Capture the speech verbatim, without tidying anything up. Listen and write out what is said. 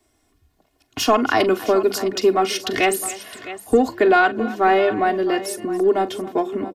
schon eine Folge zum Thema Stress hochgeladen, weil meine letzten Monate und Wochen